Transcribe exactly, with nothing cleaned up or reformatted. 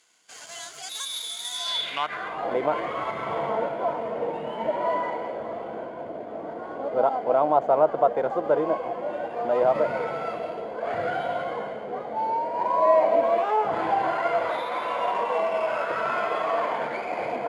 Not lima. Kurang, kurang masalah tempat diresep tadi nak. Nah ya H P.